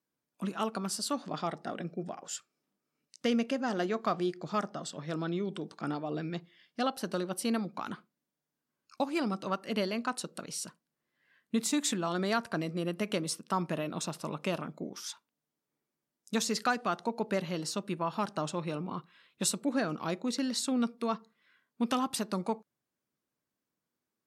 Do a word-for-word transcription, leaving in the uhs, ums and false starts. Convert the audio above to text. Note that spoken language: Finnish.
Oli alkamassa sohvahartauden kuvaus. Teimme keväällä joka viikko hartausohjelman YouTube-kanavallemme ja lapset olivat siinä mukana. Ohjelmat ovat edelleen katsottavissa. Nyt syksyllä olemme jatkaneet niiden tekemistä Tampereen osastolla kerran kuussa. Jos siis kaipaat koko perheelle sopivaa hartausohjelmaa, jossa puhe on aikuisille suunnattua, mutta lapset on koko